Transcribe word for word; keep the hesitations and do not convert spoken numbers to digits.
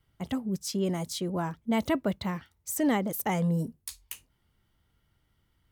a ta huce yana cewa, na tabbata suna da tsami.